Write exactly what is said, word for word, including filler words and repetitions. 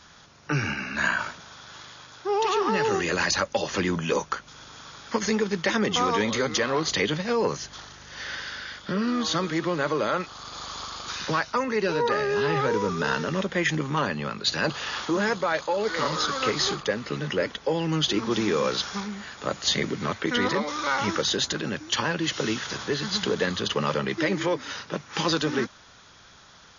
Now, oh. Did you never realize how awful you look? Well, think of the damage you are doing to your general state of health. Mm, some people never learn. Why, only the other day I heard of a man, and not a patient of mine, you understand, who had, by all accounts, a case of dental neglect almost equal to yours. But he would not be treated. He persisted in a childish belief that visits to a dentist were not only painful, but positively